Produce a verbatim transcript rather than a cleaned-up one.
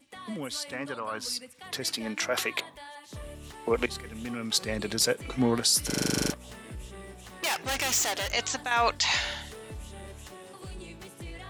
more standardise testing in traffic, or at least get a minimum standard. Is that more or less the... Yeah, like I said, it's about